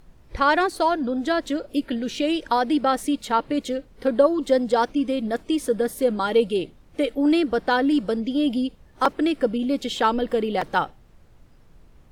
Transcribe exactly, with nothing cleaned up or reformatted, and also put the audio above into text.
ठारां सौ नुंजा च इक लुशेई आदिबासी छापे च थडोऊ जनजाति दे नत्ती सदस्य मारे गे ते उ'नें बताली बंदियें गी अपने कबीले च शामल करी लैता।